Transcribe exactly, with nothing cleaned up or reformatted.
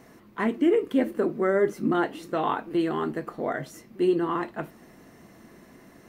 I didn't give the words much thought beyond the chorus, "Be not afraid."